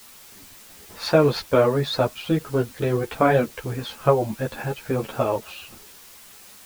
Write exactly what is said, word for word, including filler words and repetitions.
Salisbury subsequently retired to his home at Hatfield House.